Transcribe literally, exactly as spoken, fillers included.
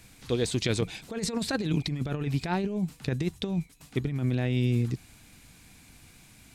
che è successo. Quali sono state le ultime parole di Cairo che ha detto? Che prima me l'hai detto.